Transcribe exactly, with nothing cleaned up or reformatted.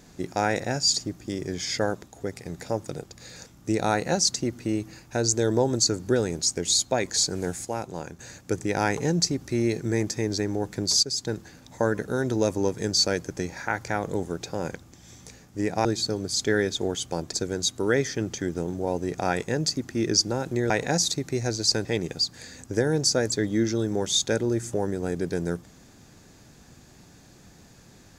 The I S T P is sharp, quick, and confident. The I S T P has their moments of brilliance, their spikes, and their flatline, but the I N T P maintains a more consistent, hard-earned level of insight that they hack out over time. The I S T P is so mysterious or spontaneous of inspiration to them, while the I N T P is not nearly. I S T P has a spontaneous. Their insights are usually more steadily formulated in their